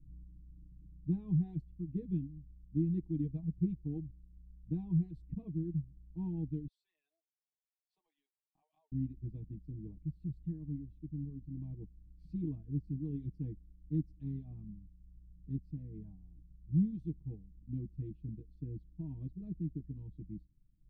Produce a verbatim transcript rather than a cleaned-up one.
Thou hast forgiven the iniquity of thy people. Thou hast covered all their sin. Some of you, I'll, I'll read it because I think some of you are like, it's just terrible. You're skipping words in the Bible. Selah. This is really, it's a, it's a, um, it's a uh, musical notation that says pause, but I think there can also be